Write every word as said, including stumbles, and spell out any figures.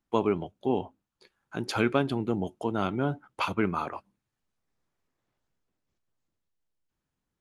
국밥을 먹고 한 절반 정도 먹고 나면 밥을 말어.